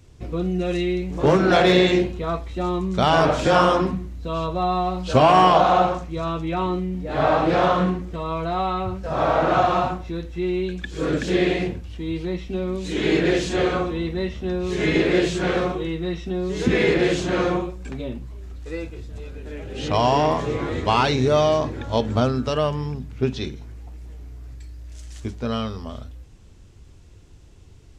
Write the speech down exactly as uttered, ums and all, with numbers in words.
पुंडरी पुंडरी काक्षाम काक्षाम सवा सवा याव्याम याव्याम तारा तारा शुचि शुचि श्री विष्णु श्री विष्णु श्री विष्णु श्री विष्णु श्री विष्णु श्री विष्णु again स बाह्य अभ्यंतरम शुचि कीर्तनानंद महाराज